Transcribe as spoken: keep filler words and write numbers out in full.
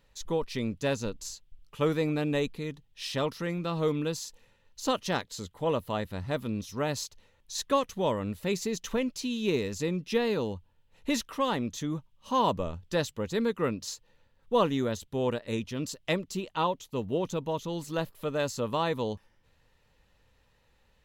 scorching deserts, clothing the naked, sheltering the homeless, such acts as qualify for heaven's rest, Scott Warren faces twenty years in jail. His crime to harbour desperate immigrants, while U S border agents empty out the water bottles left for their survival.